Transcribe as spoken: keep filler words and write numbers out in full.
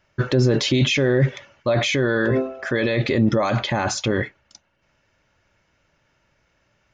worked as a teacher, lecturer, critic and broadcaster.